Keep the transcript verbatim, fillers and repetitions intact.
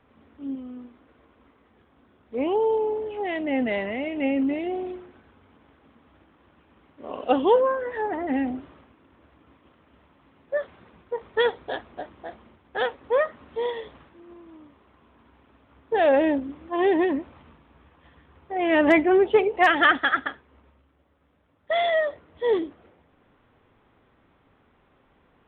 Mm. Ayan, gumising ka.